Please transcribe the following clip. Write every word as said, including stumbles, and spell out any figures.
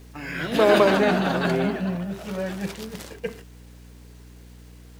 Mamanya.